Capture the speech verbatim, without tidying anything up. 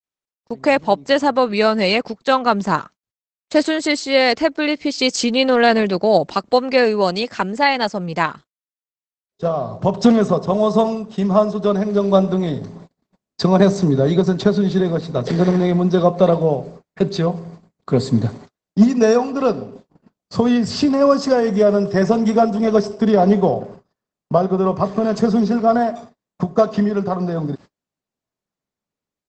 국회 법제사법위원회의 국정감사. 최순실 씨의 태블릿 피씨 진위 논란을 두고 박범계 의원이 감사에 나섭니다. 자, 법정에서 정호성, 김한수 전 행정관 등이 증언했습니다. 이것은 최순실의 것이다. 증거 능력에 문제가 없다라고 했죠. 그렇습니다. 이 내용들은 소위 신혜원 씨가 얘기하는 대선 기간 중의 것들이 아니고 말 그대로 박근혜, 최순실 간의 국가 기밀을 다룬 내용들이